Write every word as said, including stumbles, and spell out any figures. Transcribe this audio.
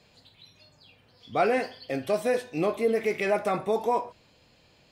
¿Vale? Entonces no tiene que quedar tampoco